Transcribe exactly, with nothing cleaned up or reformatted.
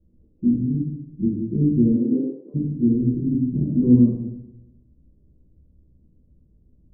suivi le siège de la rédaction du républicain lorrain.